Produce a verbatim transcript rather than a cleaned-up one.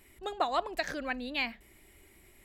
มึงบอกว่ามึงจะคืนวันนี้ไง